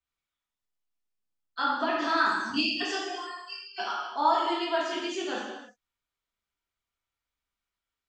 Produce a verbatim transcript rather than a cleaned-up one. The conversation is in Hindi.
अब बट हाँ, ये कर सकते हैं आप कि कोई अ, और यूनिवर्सिटी से कर